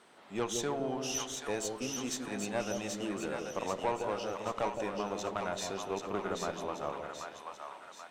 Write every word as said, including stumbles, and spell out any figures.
i el seu ús és indiscriminadament lliure, per la qual cosa no cal temer les amenaces del programari legal.